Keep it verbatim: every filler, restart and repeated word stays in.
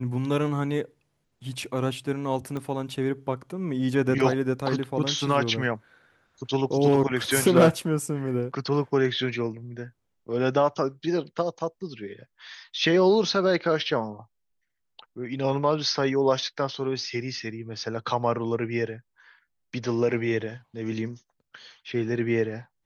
Bunların hani hiç araçların altını falan çevirip baktın mı? İyice Yok, detaylı detaylı kut- falan kutusunu çiziyorlar. açmıyorum. Kutulu kutulu Oo, koleksiyoncu kutusunu da. açmıyorsun bir de. Kutulu koleksiyoncu oldum bir de. Öyle daha ta- bir de daha tatlı duruyor ya. Şey olursa belki açacağım ama. Böyle inanılmaz bir sayıya ulaştıktan sonra böyle seri seri mesela Camaro'ları bir yere, Beetle'ları bir yere, ne bileyim şeyleri bir yere.